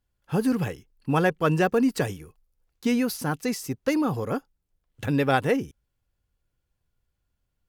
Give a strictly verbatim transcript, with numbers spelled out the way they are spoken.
हजुर भाइ, मलाई पन्जा पनि चाहियो। के यो साँच्चै सित्तैँमा हो र? धन्यवाद है!